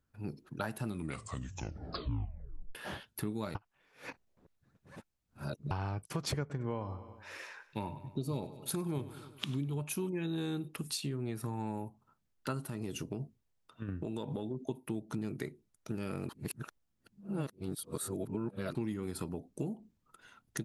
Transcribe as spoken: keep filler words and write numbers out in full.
라이터는 놈이야. 약하니까. 들고 가. 아, 아, 토치 같은 거. 어, 그래서 생각해보면 윈도가 추우면은 토치 이용해서 따뜻하게 해주고, 음. 뭔가 먹을 것도 그냥 내, 그냥, 그냥 있어서 물을 이용해서 먹고, 그